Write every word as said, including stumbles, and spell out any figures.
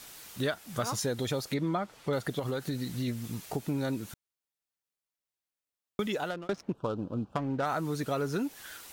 Ja, was ja. es ja durchaus geben mag. Oder es gibt auch Leute, die, die gucken dann nur die allerneuesten Folgen und fangen da an, wo sie gerade sind